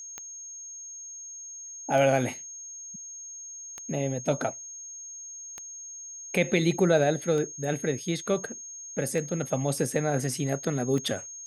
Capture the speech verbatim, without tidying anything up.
A ver, dale. Me, me toca. ¿Qué película de Alfred, de Alfred Hitchcock presenta una famosa escena de asesinato en la ducha?